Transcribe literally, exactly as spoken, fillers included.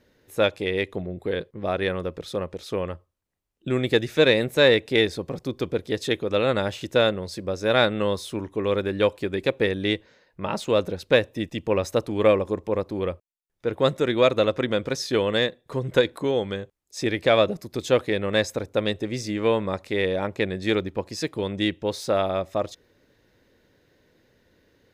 che comunque variano da persona a persona. L'unica differenza è che, soprattutto per chi è cieco dalla nascita, non si baseranno sul colore degli occhi o dei capelli, ma su altri aspetti, tipo la statura o la corporatura. Per quanto riguarda la prima impressione, conta e come. Si ricava da tutto ciò che non è strettamente visivo, ma che anche nel giro di pochi secondi possa farci